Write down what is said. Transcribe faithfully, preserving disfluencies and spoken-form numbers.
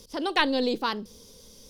ฉันต้องการเงินรีฟัน